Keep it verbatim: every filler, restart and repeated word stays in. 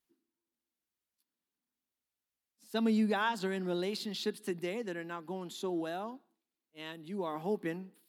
Some of you guys are in relationships today that are not going so well, and you are hoping